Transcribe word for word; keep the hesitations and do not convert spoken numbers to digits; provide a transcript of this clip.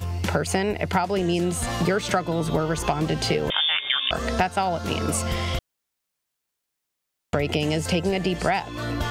person. It probably means your struggles were responded to. That's all it means. Breaking is taking a deep breath.